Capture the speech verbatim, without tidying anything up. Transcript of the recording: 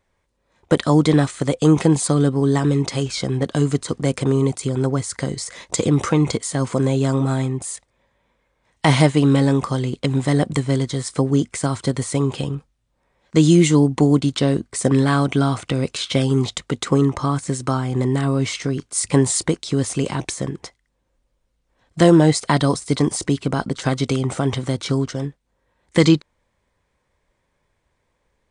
but old enough for the inconsolable lamentation that overtook their community on the West Coast to imprint itself on their young minds. A heavy melancholy enveloped the villagers for weeks after the sinking. The usual bawdy jokes and loud laughter exchanged between passers-by in the narrow streets conspicuously absent. Though most adults didn't speak about the tragedy in front of their children, the de-